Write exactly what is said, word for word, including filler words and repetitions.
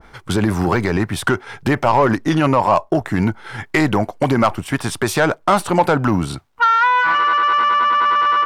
Vous allez vous régaler puisque des paroles, il n'y en aura aucune. Et donc, on démarre tout de suite, c'est spécial Instrumental Blues.